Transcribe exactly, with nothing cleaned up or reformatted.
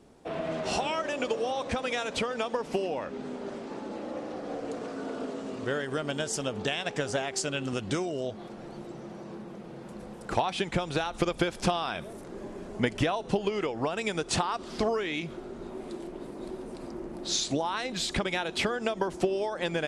Hard into the wall coming out of turn number four. Very reminiscent of Danica's accident in the duel. Caution comes out for the fifth time. Miguel Paludo running in the top three. Slides coming out of turn number four, and then